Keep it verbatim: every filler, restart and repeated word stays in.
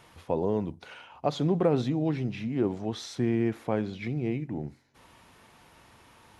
falando. Assim, no Brasil, hoje em dia, você faz dinheiro